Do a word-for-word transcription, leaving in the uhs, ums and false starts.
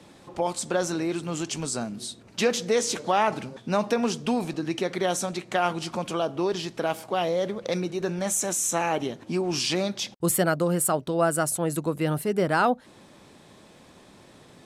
portos brasileiros nos últimos anos. Diante deste quadro, não temos dúvida de que a criação de cargos de controladores de tráfego aéreo é medida necessária e urgente. O senador ressaltou as ações do governo federal